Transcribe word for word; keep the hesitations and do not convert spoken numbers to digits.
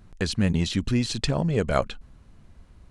As many as you please to tell me about.